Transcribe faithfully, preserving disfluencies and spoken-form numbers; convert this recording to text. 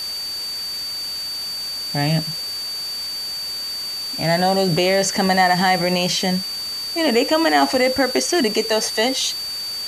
right? And I know those bears coming out of hibernation, you know, they coming out for their purpose too, to get those fish.